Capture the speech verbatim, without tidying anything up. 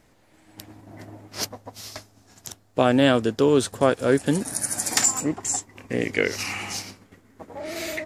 By now the door is quite open. Oops, there you go.